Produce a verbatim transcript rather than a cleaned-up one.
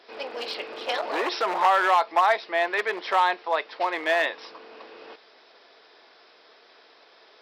Think we should kill them? There's some hard rock mice, man. They've been trying for like twenty minutes.